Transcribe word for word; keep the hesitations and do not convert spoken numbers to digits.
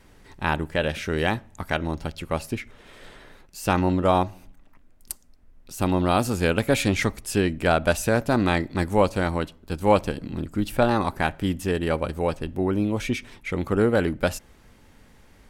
árukeresője, akár mondhatjuk azt is. Számomra, számomra az az érdekes, én sok céggel beszéltem, meg, meg volt olyan, hogy tehát volt egy mondjuk ügyfelem, akár pizzéria, vagy volt egy bowlingos is, és amikor ővelük beszéltem,